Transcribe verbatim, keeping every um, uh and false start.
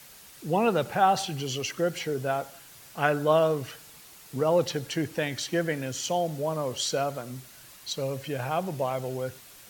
One of the passages of Scripture that I love relative to Thanksgiving is Psalm one oh seven. So if you have a Bible with